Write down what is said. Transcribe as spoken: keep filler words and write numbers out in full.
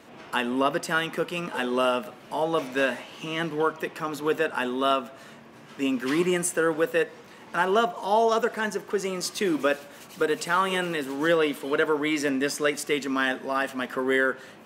I love Italian cooking. I love all of the handwork that comes with it. I love the ingredients that are with it. And I love all other kinds of cuisines too, but, but Italian is really, for whatever reason, this late stage of my life, my career,